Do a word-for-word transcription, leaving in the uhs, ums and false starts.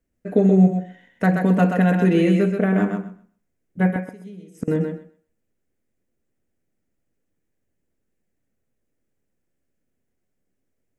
como estar em contato com a natureza para para conseguir isso, né?